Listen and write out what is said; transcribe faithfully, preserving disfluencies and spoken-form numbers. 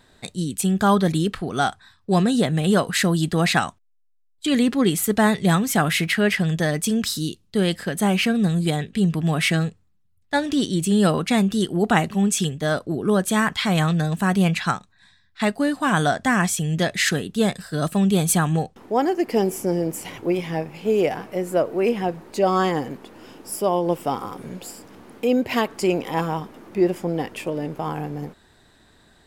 已经高得离谱了，我们也没有收益多少。距离布里斯班两小时车程的金皮对可再生能源并不陌生，当地已经有占地五百公顷的伍洛加太阳能发电厂，还规划了大型的水电和风电项目。 One of the concerns we have here is that we have giant solar farms impacting our beautiful natural environment.